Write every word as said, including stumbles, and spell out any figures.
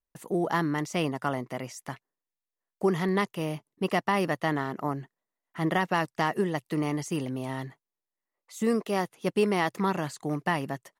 F U M:n seinäkalenterista. Kun hän näkee, mikä päivä tänään on, hän räpäyttää yllättyneenä silmiään. Synkeät ja pimeät marraskuun päivät